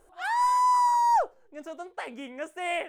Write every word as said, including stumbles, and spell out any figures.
งั้นเธอต้องแต่งหญิงนะสิ